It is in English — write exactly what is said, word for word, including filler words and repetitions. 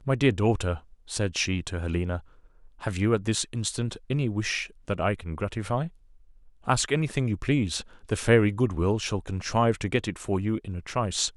"My dear daughter," said she to Helena, "have you at this instant any wish that I can gratify? Ask anything you please, the fairy Goodwill shall contrive to get it for you in a trice."